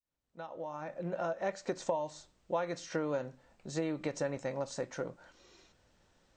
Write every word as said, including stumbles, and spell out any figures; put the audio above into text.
not y. And, uh, x gets false, y gets true, and z gets anything. Let's say true.